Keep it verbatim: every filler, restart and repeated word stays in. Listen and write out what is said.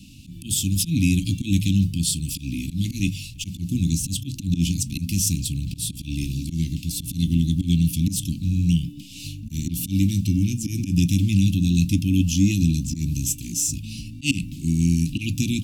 possono fallire o quelle che non possono fallire. Magari c'è qualcuno che sta ascoltando e dice aspetta, in che senso non posso fallire? Vuol dire che posso fare quello che voglio e non fallisco? No, eh, il fallimento di un'azienda è determinato dalla tipologia dell'azienda stessa e eh, l'alternativa